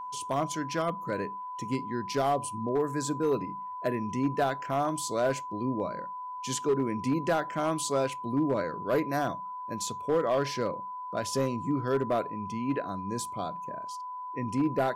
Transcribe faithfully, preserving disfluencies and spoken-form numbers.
sponsored job credit to get your jobs more visibility at Indeed.com slash Blue Wire. Just go to Indeed.com slash Blue Wire right now and support our show by saying you heard about Indeed on this podcast. Indeed.com